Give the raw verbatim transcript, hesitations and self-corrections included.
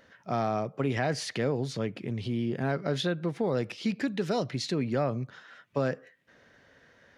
Uh, but he has skills, like, and he, and I've, I've said before, like, he could develop. He's still young, but